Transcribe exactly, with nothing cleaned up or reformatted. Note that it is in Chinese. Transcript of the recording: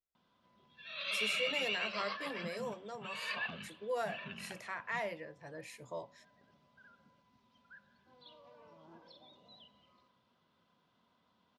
其实那个男孩并没有那么好，只不过是他爱着他的时候。